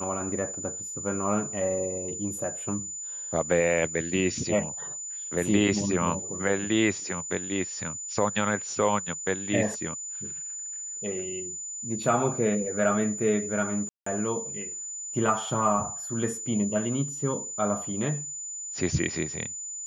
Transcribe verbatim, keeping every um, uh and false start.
Nolan, diretto da Christopher Nolan, è Inception. Vabbè, Eh, bellissimo, sì, molto bellissimo, molto. bellissimo, bellissimo. Sogno nel sogno, Eh, bellissimo. e diciamo che è veramente, veramente bello e ti lascia sulle spine dall'inizio alla fine. Sì, sì, sì, sì.